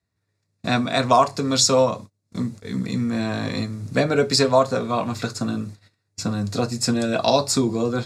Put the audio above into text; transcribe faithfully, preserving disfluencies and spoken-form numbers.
ähm, erwarten wir so, im, im, im, äh, im, wenn wir etwas erwarten, erwarten wir vielleicht so einen, so einen traditionellen Anzug, oder?